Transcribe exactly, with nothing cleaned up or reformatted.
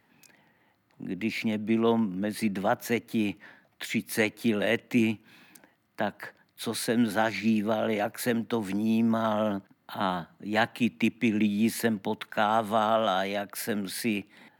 Když mě bylo mezi dvaceti třiceti lety, tak co jsem zažíval, jak jsem to vnímal a jaký typy lidí jsem potkával a jak jsem si